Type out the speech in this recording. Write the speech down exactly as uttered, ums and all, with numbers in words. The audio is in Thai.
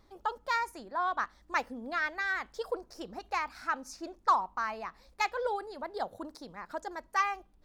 ต้องแก้สี่รอบอะหมายถึงงานหน้าที่คุณขิมให้แกทำชิ้นต่อไปอะแกก็รู้นี่ว่าเดี๋ยวคุณขิมอะเขาจะมาแจ้ง